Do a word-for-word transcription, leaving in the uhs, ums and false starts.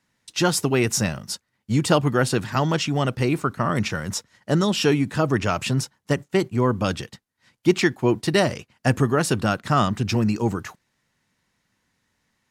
Just the way it sounds. You tell Progressive how much you want to pay for car insurance, and they'll show you coverage options that fit your budget. Get your quote today at Progressive dot com to join the over